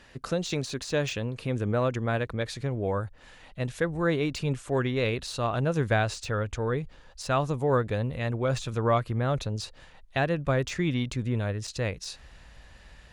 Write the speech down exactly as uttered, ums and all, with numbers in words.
Clinching succession came the melodramatic Mexican War, and February eighteen forty-eight saw another vast territory, south of Oregon and west of the Rocky Mountains, added by treaty to the United States.